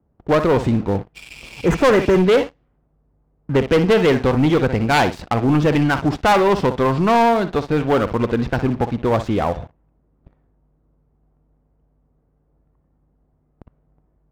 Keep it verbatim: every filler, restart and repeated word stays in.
cuatro o cinco. Esto depende depende del tornillo que tengáis. Algunos ya vienen ajustados, otros no. Entonces, bueno, pues lo tenéis que hacer un poquito así a ojo.